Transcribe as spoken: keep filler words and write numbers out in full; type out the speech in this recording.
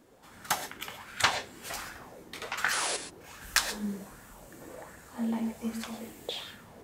I like this orange.